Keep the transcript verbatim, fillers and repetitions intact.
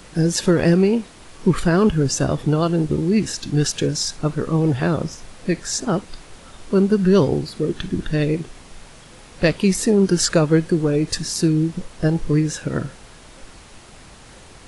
As for Emmy, who found herself not in the least mistress of her own house, except when the bills were to be paid, Becky soon discovered the way to soothe and please her.